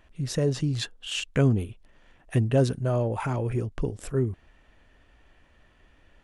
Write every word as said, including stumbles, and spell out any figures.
He says he's stony and doesn't know how he'll pull through.